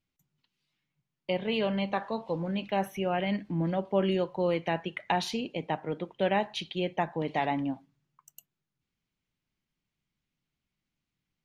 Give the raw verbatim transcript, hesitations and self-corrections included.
Herri honetako komunikazioaren monopoliokoetatik hasi eta produktora txikietakoetaraino.